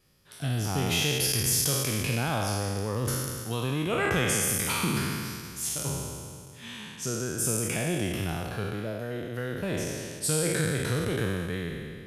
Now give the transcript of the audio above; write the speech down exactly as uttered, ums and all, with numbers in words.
Uh, big ships get stuck in canals around the world. Well, they need other places to go. so, so the so the Kennedy Canal could be that very very place. So it could it could become a big